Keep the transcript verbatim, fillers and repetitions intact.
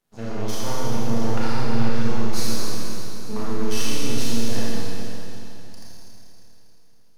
Nello scopo di provocare una rivoluzione, ma non uscire sul tempo.